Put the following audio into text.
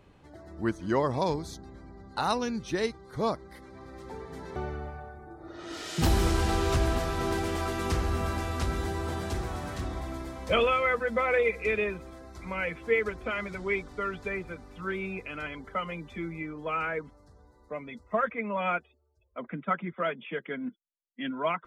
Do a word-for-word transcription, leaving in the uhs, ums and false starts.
with your host, Alan J. Cook. Hello, everybody. It is my favorite time of the week, Thursdays at three, and I am coming to you live from the parking lot of Kentucky Fried Chicken in Rock